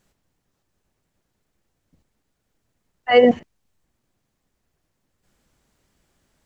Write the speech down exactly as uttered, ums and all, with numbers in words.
ايوه.